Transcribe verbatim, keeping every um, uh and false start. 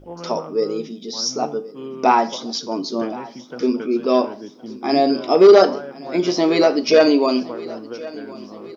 top really if you just slap a badge and sponsor on it. I think we got, and um, I really like, interesting. I really like the Germany one.